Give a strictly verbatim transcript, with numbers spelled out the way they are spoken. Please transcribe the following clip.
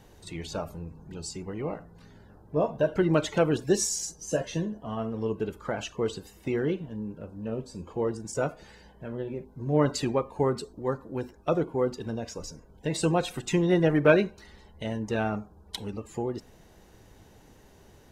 to yourself, and you'll see where you are. Well, that pretty much covers this section on a little bit of crash course of theory and of notes and chords and stuff. And we're going to get more into what chords work with other chords in the next lesson. Thanks so much for tuning in, everybody, and um, we look forward to